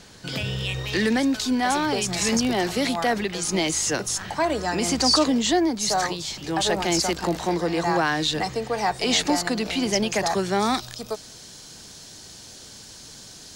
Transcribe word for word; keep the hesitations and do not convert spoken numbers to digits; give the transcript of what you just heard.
Le mannequinat est devenu un véritable business. Mais c'est encore une jeune industrie dont chacun essaie de comprendre les rouages. Et je pense que depuis les années quatre-vingt,